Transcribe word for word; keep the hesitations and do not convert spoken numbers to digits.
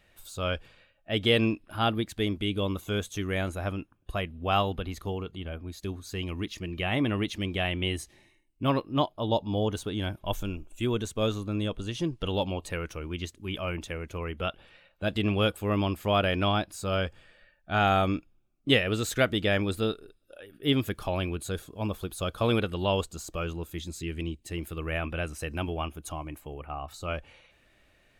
So, again, Hardwick's been big on the first two rounds. They haven't played well, but he's called it, you know, we're still seeing a Richmond game, and a Richmond game is not not a lot more, you know, often fewer disposals than the opposition, but a lot more territory. We just, we own territory, but that didn't work for him on Friday night. So, um, yeah, it was a scrappy game. It was the, even for Collingwood, so on the flip side, Collingwood had the lowest disposal efficiency of any team for the round, but as I said, number one for time in forward half. So,